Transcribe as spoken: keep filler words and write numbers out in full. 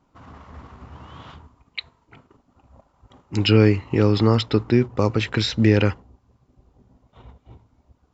джой я узнал что ты папочка сбера